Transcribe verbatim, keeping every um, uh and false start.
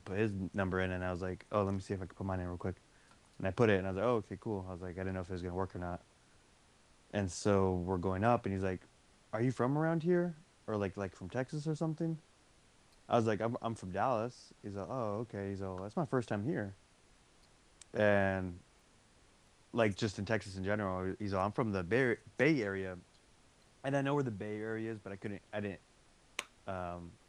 put his number in, and I was like, oh, let me see if I can put mine in real quick. And I put it, and I was like, oh, okay, cool. I was like, I didn't know if it was going to work or not. And so we're going up, and he's like, are you from around here? Or like like from Texas or something? I was like, I'm, I'm from Dallas. He's like, oh, okay. He's like, that's my first time here. And like just in Texas in general, he's like, I'm from the Bay, Bay Area. And I know where the Bay Area is, but I couldn't, I didn't um,